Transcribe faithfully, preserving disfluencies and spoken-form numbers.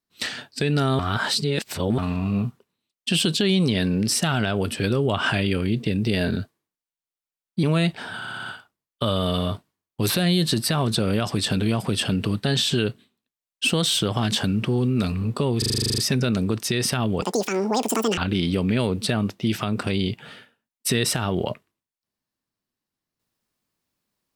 所以呢也走忙，就是这一年下来我觉得我还有一点点，因为呃，我虽然一直叫着要回成都要回成都，但是说实话成都能够现在能够接下我的地方我也不知道在哪里，有没有这样的地方可以接下我。